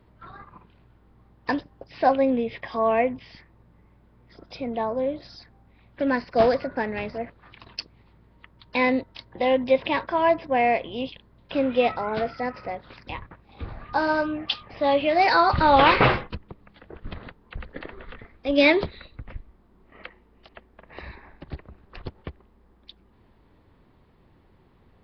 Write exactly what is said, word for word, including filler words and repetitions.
I'm selling these cards for ten dollars for my school. It's a fundraiser. And they're discount cards where you can get all the stuff, so yeah. Um, so here they all are. Again.